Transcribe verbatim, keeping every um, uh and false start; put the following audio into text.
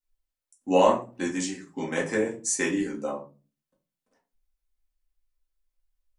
Wan li dijî hikûmetê serî hildan.